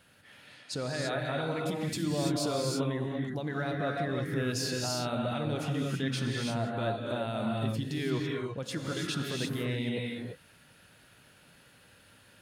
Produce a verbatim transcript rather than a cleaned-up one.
So hey, I, I don't want to keep you too long, so let me let me wrap up here with this. Um, I don't know if you do predictions or not, but um, if you do, what's your prediction for the game?